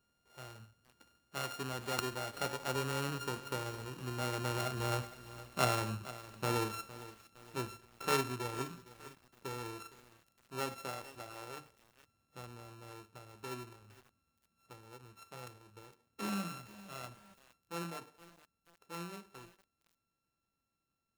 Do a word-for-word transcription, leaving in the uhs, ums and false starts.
Actually, my brother got a couple other names that uh, you may or may not know. Um, that is, is Crazy Days, there's Red Sox Flowers, and then there's uh, Baby Moon. So let me explain a little bit. um, one of the cleanest